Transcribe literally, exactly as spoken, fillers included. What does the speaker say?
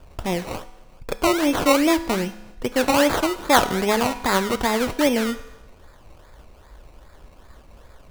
Prince. But then I saw nothing, because I was so frightened when I found that I was willing.